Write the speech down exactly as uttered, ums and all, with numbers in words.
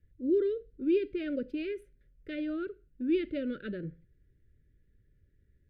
wuro wiyetengo Thiès Kayor wiyeteno Adane